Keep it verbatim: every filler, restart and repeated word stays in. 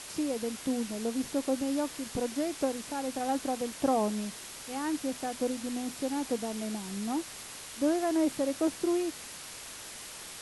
Sì, è del tunnel, l'ho visto con i miei occhi, il progetto risale tra l'altro a Veltroni e anzi è stato ridimensionato da Menanno. Dovevano essere costruiti